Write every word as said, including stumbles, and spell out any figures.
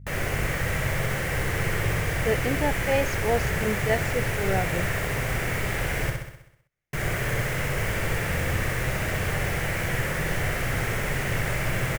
The interface was indecipherable.